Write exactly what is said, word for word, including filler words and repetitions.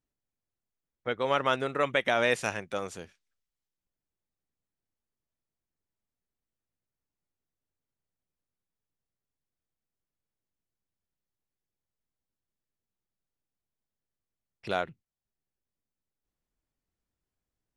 Fue como armando un rompecabezas entonces. Claro.